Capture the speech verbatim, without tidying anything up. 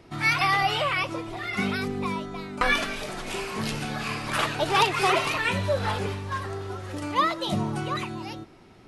Ik ben